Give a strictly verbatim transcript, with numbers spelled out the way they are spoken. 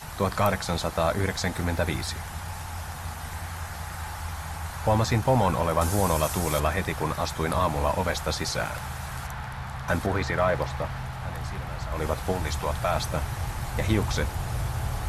tuhatkahdeksansataayhdeksänkymmentäviisi. Huomasin pomon olevan huonolla tuulella heti kun astuin aamulla ovesta sisään. Hän puhisi raivosta, hänen silmänsä olivat pullistuat päästä ja hiukset